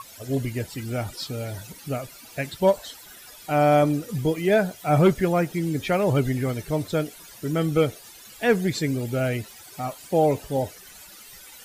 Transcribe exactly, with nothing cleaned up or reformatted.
I will be getting that uh, that Xbox. Um, but yeah, I hope you're liking the channel. Hope you're enjoying the content. Remember, every single day at four o'clock